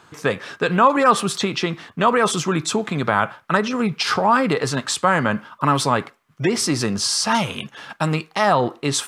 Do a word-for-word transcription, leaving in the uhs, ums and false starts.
thing that nobody else was teaching, nobody else was really talking about. And I just really tried it as an experiment. And I was like, this is insane. And the L is